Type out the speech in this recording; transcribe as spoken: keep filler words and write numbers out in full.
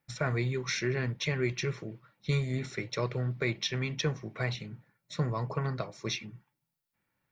范围有时任建瑞知府，因与匪交通被殖民政府判刑，送往昆仑岛服刑。